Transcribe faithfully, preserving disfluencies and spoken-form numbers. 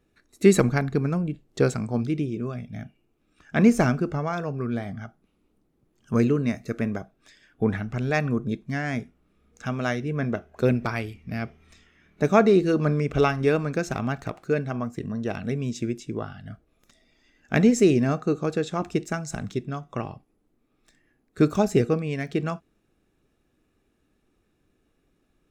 ที่สำคัญคือมันต้องเจอสังคมที่ดีด้วยนะอันที่สามคือภาวะอารมณ์รุนแรงครับวัยรุ่นเนี่ยจะเป็นแบบหุนหันพลันแล่นหงุดหงิดง่ายทำอะไรที่มันแบบเกินไปนะครับแต่ข้อดีคือมันมีพลังเยอะมันก็สามารถขับเคลื่อนทำบางสิ่งบางอย่างได้มีชีวิตชีวาเนาะอันที่สี่เนาะคือเขาจะชอบคิดสร้างสรรค์คิดนอกกรอบคือข้อเสียก็มีนะคิดนอก